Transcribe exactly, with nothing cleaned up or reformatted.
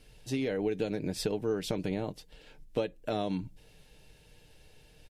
I would have done it in a silver or something else. But um,